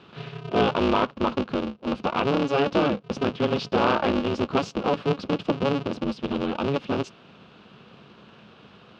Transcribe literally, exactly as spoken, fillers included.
äh, am Markt machen können. Und auf der anderen Seite ist natürlich da ein riesen Kostenaufwuchs mit verbunden. Es muss wieder neu angepflanzt